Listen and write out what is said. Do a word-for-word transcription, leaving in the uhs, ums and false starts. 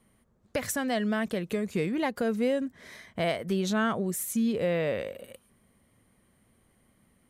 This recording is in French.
personnellement quelqu'un qui a eu la COVID, euh, des gens aussi... Euh,